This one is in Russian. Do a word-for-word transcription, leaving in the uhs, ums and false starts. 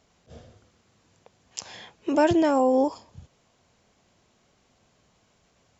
барнаул